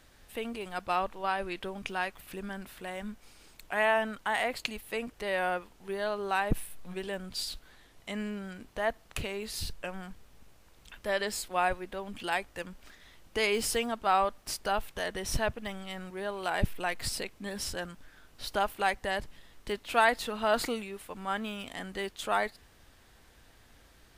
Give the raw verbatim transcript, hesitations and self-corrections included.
thinking about why we don't like Flim and Flam, and I actually think they are real life villains. In that case, um, that is why we don't like them. They sing about stuff that is happening in real life, like sickness and stuff like that. They try to hustle you for money, and they try